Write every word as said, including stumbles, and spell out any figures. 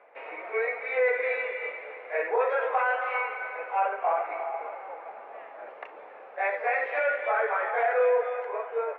including P A P and Workers' Party and other parties. As mentioned by my fellow workers.